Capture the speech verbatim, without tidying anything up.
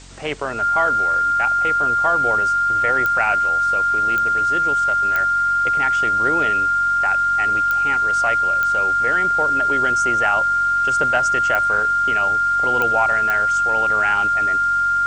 paper and the cardboard, that paper and cardboard is very fragile. So if we leave the residual stuff in there, it can actually ruin that, and we can't recycle it. So very important that we rinse these out. Just a best ditch effort, you know, put a little water in there, swirl it around, and then